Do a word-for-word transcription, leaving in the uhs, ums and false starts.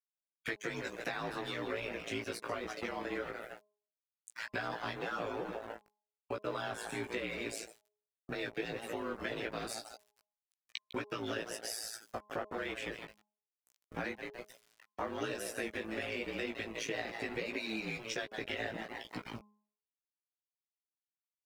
picturing the thousand-year reign of Jesus Christ here on the earth. Now, I know what the last few days may have been for many of us with the lists of preparation, right? Our lists, they've been made and they've been checked and maybe checked again.